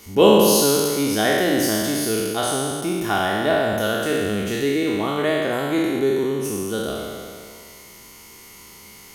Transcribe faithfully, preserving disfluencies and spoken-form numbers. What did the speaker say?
बस ही जायत्या दिसांची सर्त आसून ती थारायिल्ल्या अंतराचेर न्हंयचे देगेर वांगड्याक रांगेंत उबे करून सुरू जाता.